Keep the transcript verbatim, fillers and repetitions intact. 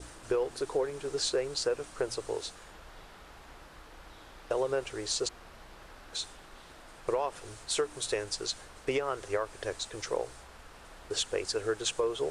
built according to the same set of principles, elementary systems, but often circumstances beyond the architect's control. The space at her disposal